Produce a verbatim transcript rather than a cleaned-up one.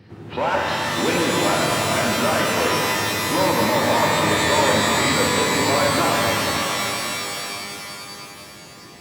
Flaps, wing flaps, and side plates. Slow the Mohawks to a soaring speed of fifty-five knots.